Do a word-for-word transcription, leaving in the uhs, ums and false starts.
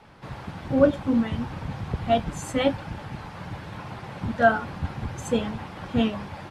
Old women had said the same thing.